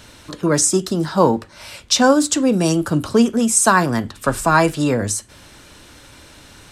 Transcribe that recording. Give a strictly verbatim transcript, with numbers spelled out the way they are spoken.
who are seeking hope, chose to remain completely silent for five years.